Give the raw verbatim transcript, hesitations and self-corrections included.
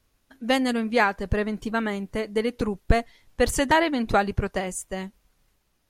Vennero inviate preventivamente delle truppe per sedare eventuali proteste.